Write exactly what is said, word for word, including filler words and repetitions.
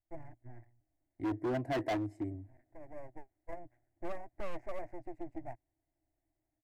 嗯嗯，也不用太担心。对对对，不用不用对受外失去信心的。